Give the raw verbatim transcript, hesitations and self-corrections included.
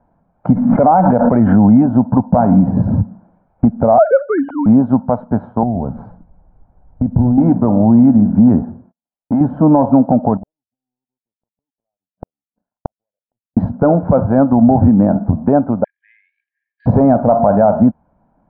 que traga prejuízo para o país, que traga prejuízo para as pessoas, que proíbam o ir e vir. Isso nós não concordamos. Estão fazendo o movimento dentro da lei, sem atrapalhar a vida